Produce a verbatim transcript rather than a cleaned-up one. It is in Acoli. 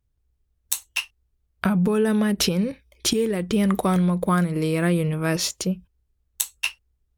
Abola Martin tye latin kwan ma kwan i Lira University.